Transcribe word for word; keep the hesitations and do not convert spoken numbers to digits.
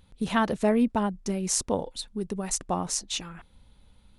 He had a very bad day's sport with the West Barsetshire.